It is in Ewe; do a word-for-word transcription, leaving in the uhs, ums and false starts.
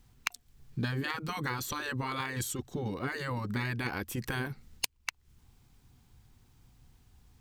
Ɖevia do gasɔ yibɔ la yi suku eye wòda ɖe ati te.